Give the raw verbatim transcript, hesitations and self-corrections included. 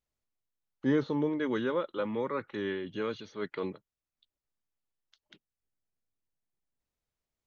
Pides un bong de guayaba, la morra que llevas ya sabe qué onda.